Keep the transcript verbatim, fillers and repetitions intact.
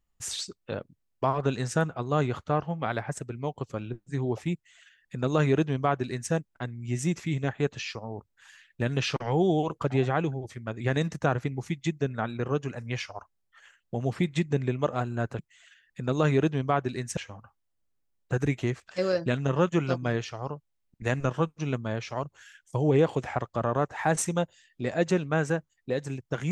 س- بعض الإنسان الله يختارهم على حسب الموقف الذي هو فيه. إن الله يريد من بعض الإنسان أن يزيد فيه ناحية الشعور، لأن الشعور قد يجعله في ماذا، يعني أنت تعرفين مفيد جدا للرجل أن يشعر، ومفيد جدا للمرأة أن لا تشعر. إن الله يريد من بعض الإنسان شعور. تدري كيف؟ ايوه لأن الرجل طبعا. لما يشعر لأن الرجل لما يشعر فهو يأخذ حر- قرارات حاسمة لأجل ماذا؟ لأجل التغيير